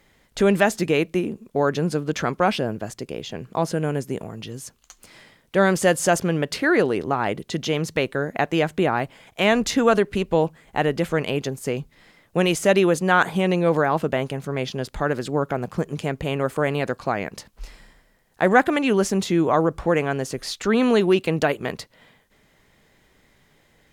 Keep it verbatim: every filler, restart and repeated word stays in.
to investigate the origins of the Trump-Russia investigation, also known as the Oranges. Durham said Sussman materially lied to James Baker at the F B I and two other people at a different agency when he said he was not handing over Alfa Bank information as part of his work on the Clinton campaign or for any other client. I recommend you listen to our reporting on this extremely weak indictment.